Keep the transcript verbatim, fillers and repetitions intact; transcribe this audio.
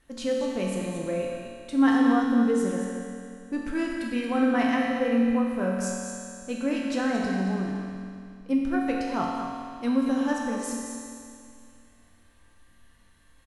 a cheerful face at any rate, to my unwelcome visitor, who proved to be one of my aggravating poor folks, a great giant of a woman, in perfect health, and with a husband